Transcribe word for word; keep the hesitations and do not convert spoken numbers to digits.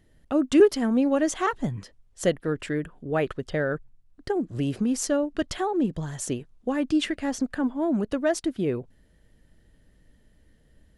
"Oh, do tell me what has happened," said Gertrude, white with terror. "Don't leave me so, but tell me, Blassie, why Dietrich hasn't come home with the rest of you."